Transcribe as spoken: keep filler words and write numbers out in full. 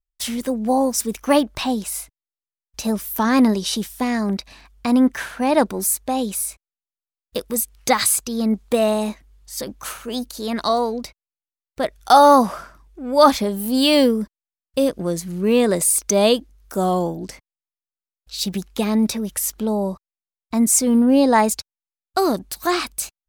through the walls with great pace, till finally she found an incredible space. It was dusty and bare, so creaky and old, but oh, what a view! It was real estate gold. She began to explore, and soon realized, oh, drat,